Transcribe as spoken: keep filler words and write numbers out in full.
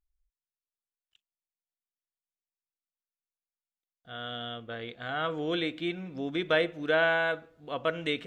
आ, भाई हाँ वो, लेकिन वो भी भाई पूरा अपन देखें